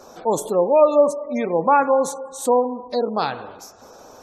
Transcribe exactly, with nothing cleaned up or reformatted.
Ostrogodos y romanos son hermanos.